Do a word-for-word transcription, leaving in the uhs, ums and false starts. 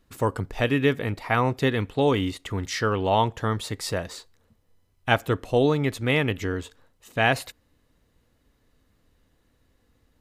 for competitive and talented employees to ensure long-term success. After polling its managers, Fast